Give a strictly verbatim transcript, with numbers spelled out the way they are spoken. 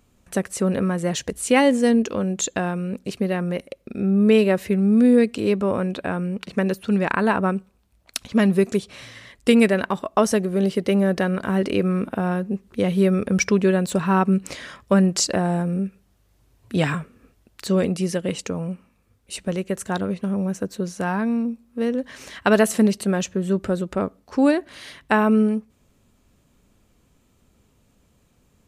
Transaktionen immer sehr speziell sind und ähm, ich mir da me- mega viel Mühe gebe und ähm, ich meine, das tun wir alle, aber ich meine wirklich Dinge, dann auch außergewöhnliche Dinge dann halt eben äh, ja hier im, im Studio dann zu haben und ähm, ja, so in diese Richtung. Ich überlege jetzt gerade, ob ich noch irgendwas dazu sagen will, aber das finde ich zum Beispiel super, super cool. Ähm,